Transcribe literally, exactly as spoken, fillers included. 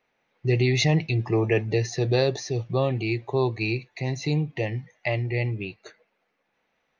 The division included the suburbs of Bondi, Corgi, Kensington and Randwick.